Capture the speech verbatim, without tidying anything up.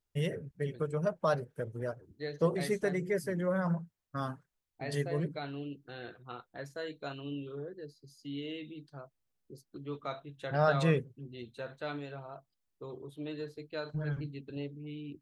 ये बिल को जो है पारित कर दिया। जैसे तो इसी ऐसा ही, तरीके से जो है हम, हाँ जी ऐसा ही बोलिए। कानून अ, हाँ ऐसा ही कानून जो है जैसे सीए भी था, इस जो काफी हाँ चर्चा जी। जी चर्चा में रहा। तो उसमें जैसे क्या था कि हम्म। जितने भी